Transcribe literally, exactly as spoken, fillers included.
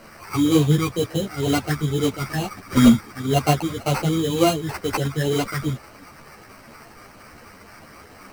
ये हीरो पे थे, अगला पार्टी हीरो का था, अगला पार्टी के पास हुआ, इसके चलते अगला पार्टी